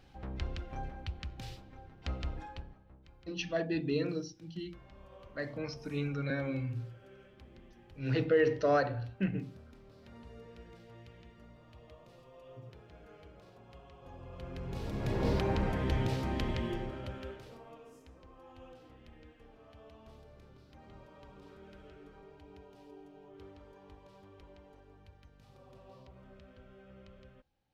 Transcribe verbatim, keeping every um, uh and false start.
A gente vai bebendo, assim, que vai construindo, né, um, um repertório.